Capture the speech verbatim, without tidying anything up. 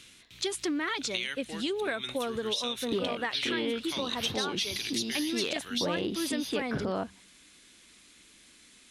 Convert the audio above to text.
Just imagine if you were a poor little orphan girl that kind people had adopted, and you were just one bosom friend.